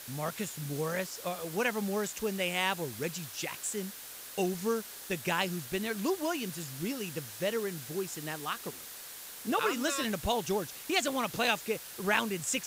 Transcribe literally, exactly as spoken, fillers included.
Marcus Morris, or whatever Morris twin they have, or Reggie Jackson, over the guy who's been there. Lou Williams is really the veteran voice in that locker room. Nobody I'm listening not... to Paul George. He hasn't won a playoff round in six